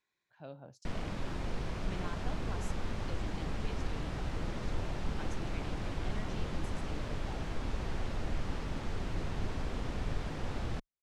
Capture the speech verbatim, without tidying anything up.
co-host today. Minako Blossom is an M B A student concentrating in energy and sustainable development.